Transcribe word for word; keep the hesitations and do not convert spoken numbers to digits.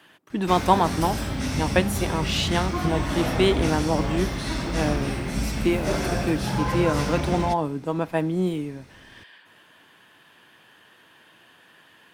Plus de vingt ans maintenant et en fait, c'est un chien qui m'a griffé et m'a mordu. Heu, c'était un truc, heu, qui était, heu, retournant, heu, dans ma famille et heu